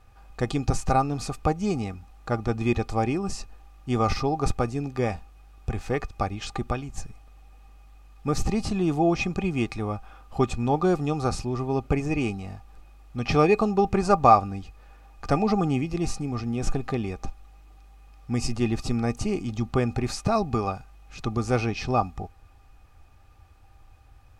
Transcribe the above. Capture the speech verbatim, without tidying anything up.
каким-то странным совпадением, когда дверь отворилась, и вошел господин Г., префект парижской полиции. Мы встретили его очень приветливо, хоть многое в нем заслуживало презрения. Но человек он был призабавный, к тому же мы не виделись с ним уже несколько лет. Мы сидели в темноте, и Дюпен привстал было, чтобы зажечь лампу.